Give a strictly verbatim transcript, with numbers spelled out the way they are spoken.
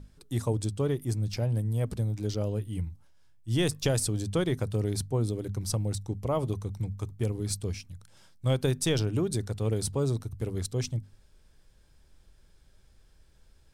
их аудитория изначально не принадлежала им. Есть часть аудитории, которые использовали «Комсомольскую правду» как, ну, как первоисточник. Но это те же люди, которые используют как первоисточник